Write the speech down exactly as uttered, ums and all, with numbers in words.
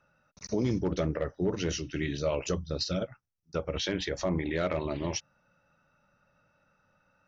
Un important recurs és utilitzar els jocs d'atzar de presència familiar en la nostra vida.